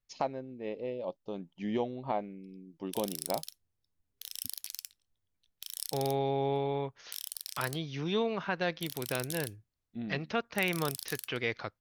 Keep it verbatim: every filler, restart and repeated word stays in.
사는 데에 어떤 유용한 물건인가? 어, 아니, 유용하다기보다는 음, 엔터테인먼트 쪽에